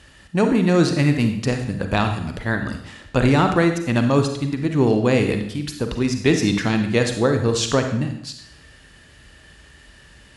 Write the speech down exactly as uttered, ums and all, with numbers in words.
Nobody knows anything definite about him apparently, but he operates in a most individual way and keeps the police busy trying to guess where he'll strike next.